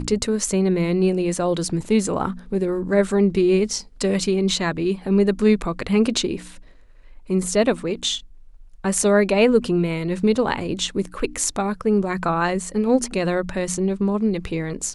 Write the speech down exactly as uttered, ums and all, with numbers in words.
did to have seen a man nearly as old as Methuselah, with a reverend beard, dirty and shabby, and with a blue pocket handkerchief. Instead of which, I saw a gay-looking man of middle age with quick sparkling black eyes and altogether a person of modern appearance,